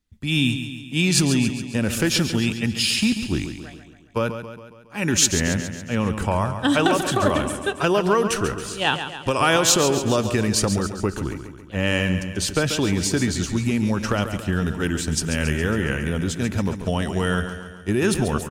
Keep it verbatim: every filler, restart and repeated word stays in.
B, easily and efficiently and cheaply. But I understand. I own a car. I love to drive. I love road trips. Yeah. But I also love getting somewhere quickly. And especially in cities, as we gain more traffic here in the greater Cincinnati area, you know, there's going to come a point where it is more